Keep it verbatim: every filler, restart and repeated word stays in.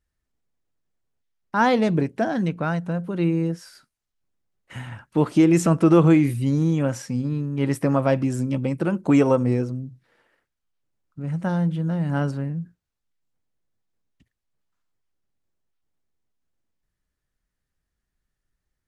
Ah, ele é britânico? Ah, então é por isso. Porque eles são tudo ruivinho, assim, eles têm uma vibezinha bem tranquila mesmo. Verdade, né? Às vezes.